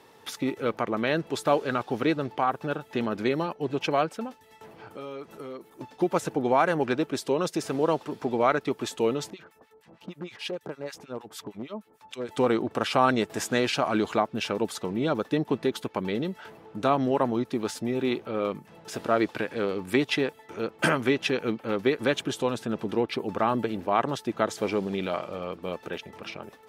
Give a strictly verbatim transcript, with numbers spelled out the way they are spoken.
Evropski parlament postal enakovreden partner tema dvema odločevalcema. Ko pa se pogovarjamo glede pristojnosti, se moramo pogovarjati o pristojnostih, ki bi jih še prenesli na Evropsko unijo. To je torej vprašanje tesnejša ali ohlapnejša Evropska unija. V tem kontekstu pa menim, da moramo iti v smeri, se pravi, pre, večje, večje, več pristojnosti na področju obrambe in varnosti, kar sva že omenila v prejšnjih vprašanjih.